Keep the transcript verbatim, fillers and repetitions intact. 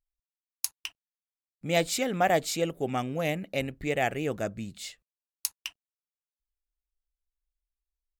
Mia achiel mar achiel kuom ang'wen en piero ariyo gabich.